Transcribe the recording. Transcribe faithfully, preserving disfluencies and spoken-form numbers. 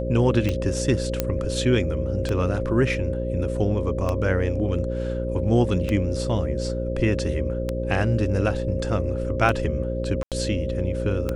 nor did he desist from pursuing them until an apparition in the form of a barbarian woman of more than human size appeared to him, and in the Latin tongue forbade him to proceed any further.